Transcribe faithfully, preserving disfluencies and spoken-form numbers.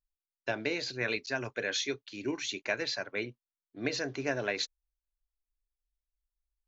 També es realitzà l'operació quirúrgica de cervell més antiga de la història.